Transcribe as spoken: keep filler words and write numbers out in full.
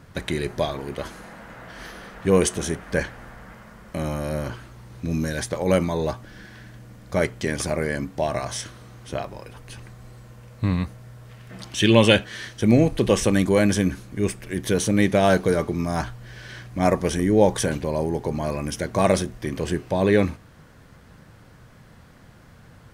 kilpailuita, joista sitten ää, mun mielestä olemalla kaikkien sarjojen paras sä voitat sen. Hmm. Silloin se, se muuttui tuossa niin kuin ensin just itse asiassa niitä aikoja, kun mä, mä rupesin juokseen tuolla ulkomailla, niin sitä karsittiin tosi paljon.